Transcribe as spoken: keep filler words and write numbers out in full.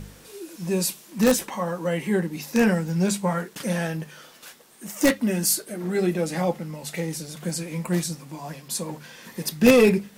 this this part right here to be thinner than this part, and thickness really does help in most cases because it increases the volume. So it's big,